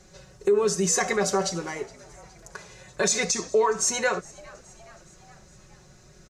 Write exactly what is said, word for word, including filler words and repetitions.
It was the second best match of the night. Let's get to Orton Cena.